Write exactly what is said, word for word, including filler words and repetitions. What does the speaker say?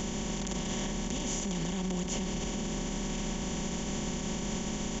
песня на работе